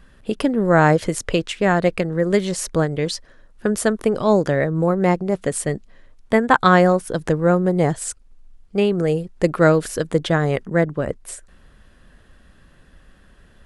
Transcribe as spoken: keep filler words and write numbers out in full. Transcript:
he can derive his patriotic and religious splendors from something older and more magnificent than the aisles of the Romanesque, namely the groves of the giant redwoods.